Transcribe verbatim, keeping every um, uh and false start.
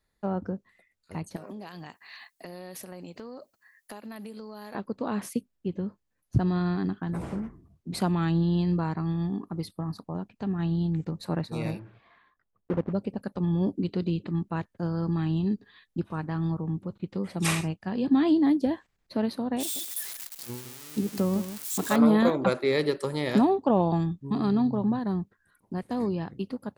Kalau aku kacau, enggak enggak. Eh, selain itu karena di luar aku tuh asik gitu sama anak-anak tuh bisa main bareng habis pulang sekolah kita main gitu sore-sore. Iya. Tiba-tiba kita ketemu gitu di tempat eh, main di padang rumput gitu sama mereka ya main aja sore-sore gitu. Suka Makanya nongkrong berarti ya jatuhnya ya. Nongkrong, hmm. nongkrong bareng. Nggak tahu ya itu